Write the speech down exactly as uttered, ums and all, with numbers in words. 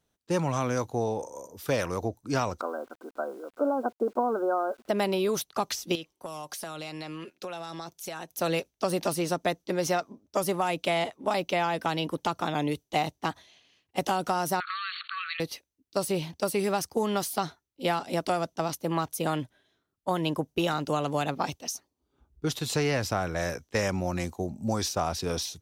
Teemullahan oli joku feilu, joku jalka leikattiin tai jotain. Leikattiin polvioon. Tämä meni just kaksi viikkoa, kun se oli ennen tulevaa matsia. Että se oli tosi tosi iso pettymys ja tosi vaikea, vaikea aika niin kuin takana nyt, että, että alkaa saada nyt tosi, tosi hyvässä kunnossa ja, ja toivottavasti matsi on, on niin kuin pian tuolla vuoden vaihteessa. Pystytkö sä jeesailemaan Teemua niin kuin muissa asioissa